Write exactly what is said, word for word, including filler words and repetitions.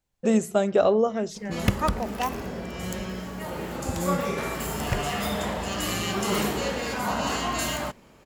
Değil sanki Allah aşkına. Kalk gel.